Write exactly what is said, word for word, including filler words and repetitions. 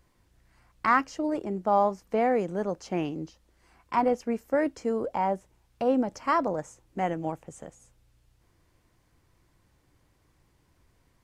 actually involves very little change and is referred to as ametabolous metamorphosis.